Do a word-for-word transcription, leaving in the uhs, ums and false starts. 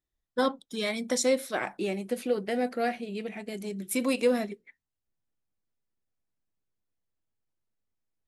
بالظبط. يعني انت شايف ع- يعني طفل قدامك رايح يجيب الحاجة دي، بتسيبه يجيبها ليه؟